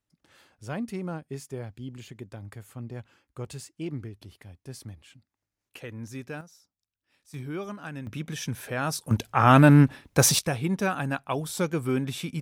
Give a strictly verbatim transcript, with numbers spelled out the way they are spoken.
Sein Thema ist der biblische Gedanke von der Gottesebenbildlichkeit des Menschen. Kennen Sie das? Sie hören einen biblischen Vers und ahnen, dass sich dahinter eine außergewöhnliche